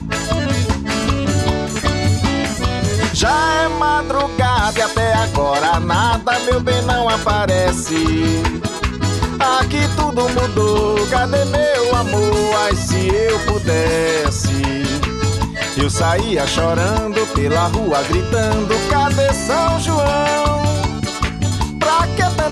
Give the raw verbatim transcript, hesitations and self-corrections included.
Já é madrugada e até agora nada, meu bem, não aparece. Aqui tudo mudou, cadê meu amor? Ai, se eu pudesse, eu saía chorando pela rua, gritando: cadê São João? Pra que